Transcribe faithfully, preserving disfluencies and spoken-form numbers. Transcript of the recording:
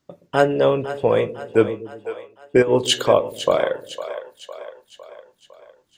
Unknown Point, the bilge caught fire.